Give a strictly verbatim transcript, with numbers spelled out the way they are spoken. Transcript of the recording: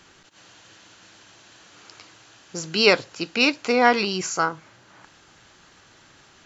сбер теперь ты алиса